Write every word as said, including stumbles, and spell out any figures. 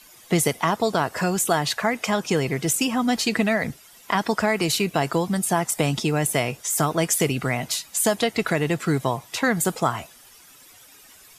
Visit apple.co slash card calculator to see how much you can earn. Apple Card issued by Goldman Sachs Bank U S A, Salt Lake City branch. Subject to credit approval. Terms apply.